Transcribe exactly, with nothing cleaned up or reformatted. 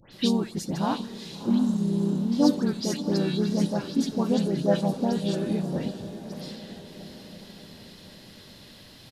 et cetera. Et disons que cette deuxième partie projette d'être davantage urbaine.